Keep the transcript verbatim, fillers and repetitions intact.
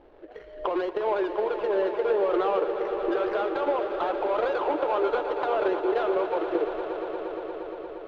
Cometemos el purge de decirle, gobernador, lo alcanzamos a correr justo cuando ya se estaba retirando porque